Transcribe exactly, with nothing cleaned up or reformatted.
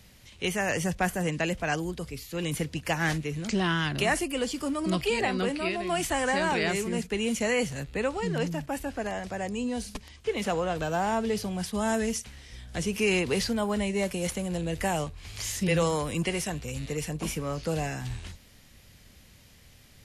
Esa, esas pastas dentales para adultos que suelen ser picantes, ¿no? Claro. Que hace que los chicos no, no, no quieran, no, pues, no, no, no es agradable una experiencia de esas. Pero bueno, mm. estas pastas para, para niños tienen sabor agradable, son más suaves. Así que es una buena idea que ya estén en el mercado. Sí. Pero interesante, interesantísimo, doctora